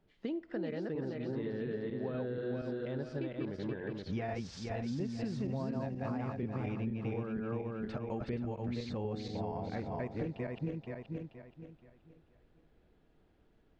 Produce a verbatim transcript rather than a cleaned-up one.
think the next thing is well, well, innocent image. Yeah, yeah, and this is one that I have been waiting for to open for so long. I, I think, I think, I think, I think, I think.